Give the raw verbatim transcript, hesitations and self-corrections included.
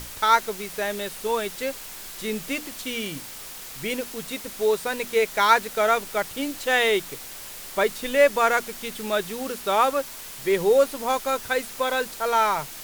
खाक विषयमे सोचि चिन्तित छी। बिन उचित पोषणके काज करब कठिन छैक। पछिले बरख किछु मजूर सब बेहोश भऽ कऽ खसि पड़ल छलाह।